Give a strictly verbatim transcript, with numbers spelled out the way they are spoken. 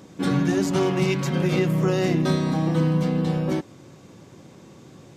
There's no need to be afraid.